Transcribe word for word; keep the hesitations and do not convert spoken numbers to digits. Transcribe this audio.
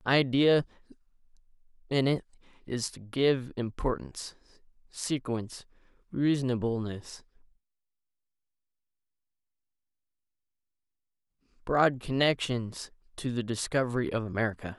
idea in it is to give importance, sequence, reasonableness, broad connections to the discovery of America.